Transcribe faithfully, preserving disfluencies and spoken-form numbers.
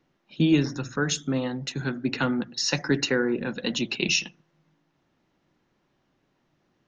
He is the first man to have become Secretary of Education.